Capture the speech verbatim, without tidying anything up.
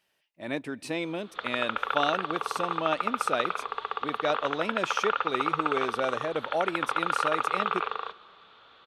and entertainment and fun with some uh, insights. We've got Elena Shipley, who is uh, the head of Audience Insights and